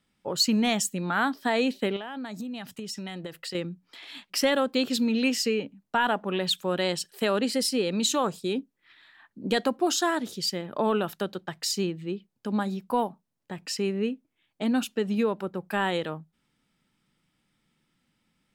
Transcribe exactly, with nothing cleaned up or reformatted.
συναίσθημα θα ήθελα να γίνει αυτή η συνέντευξη. Ξέρω ότι έχεις μιλήσει πάρα πολλές φορές, θεωρείς εσύ, εμείς όχι, για το πώς άρχισε όλο αυτό το ταξίδι, το μαγικό ταξίδι ενός παιδιού από το Κάιρο.